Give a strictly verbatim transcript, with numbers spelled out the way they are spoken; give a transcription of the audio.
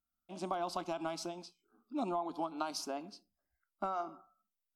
Anybody else like to have nice things? There's nothing wrong with wanting nice things. Um,